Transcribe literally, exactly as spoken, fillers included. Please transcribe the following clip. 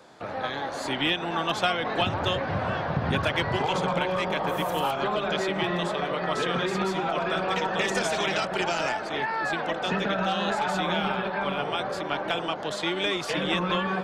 Eh, si bien uno no sabe cuánto y hasta qué punto se practica este tipo de acontecimientos o de evacuaciones, es importante que todo esta seguridad siga, privada. Sí, es importante que todo se siga con la máxima calma posible y siguiendo